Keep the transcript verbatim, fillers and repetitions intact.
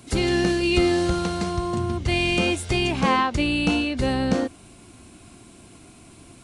to you, Beastie, happy birthday.